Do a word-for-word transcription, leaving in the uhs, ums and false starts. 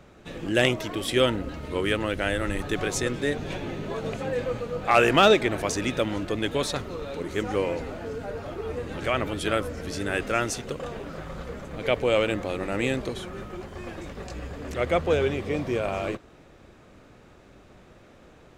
la institución, gobierno de Canelones, esté presente, además de que nos facilita un montón de cosas. Por ejemplo, acá van a funcionar oficinas de tránsito, acá puede haber empadronamientos, acá puede venir gente a